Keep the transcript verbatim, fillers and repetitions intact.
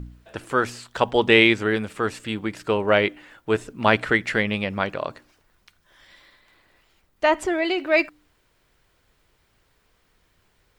The first couple days or even the first few weeks go right with my crate training and my dog. That's a really great